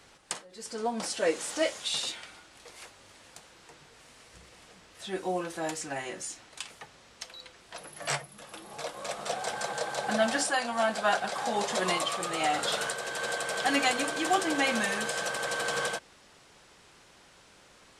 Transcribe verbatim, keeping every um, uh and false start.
So just a long straight stitch through all of those layers. And I'm just saying around about a quarter of an inch from the edge. And again, you, you wanting may move.